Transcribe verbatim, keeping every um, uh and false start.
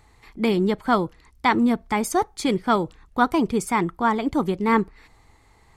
để nhập khẩu, tạm nhập tái xuất, chuyển khẩu, quá cảnh thủy sản qua lãnh thổ Việt Nam,